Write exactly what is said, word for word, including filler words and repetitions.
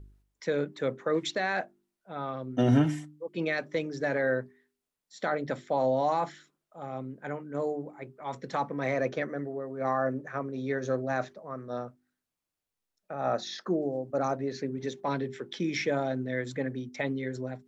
to, to approach that. Um, mm-hmm. Looking at things that are starting to fall off. Um, I don't know, I, off the top of my head, I can't remember where we are and how many years are left on the uh, school, but obviously we just bonded for Keisha and there's going to be ten years left